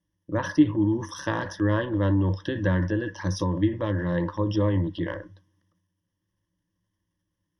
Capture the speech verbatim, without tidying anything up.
وقتی حروف خط، رنگ و نقطه در دل تصاویر و رنگها جای میگیرند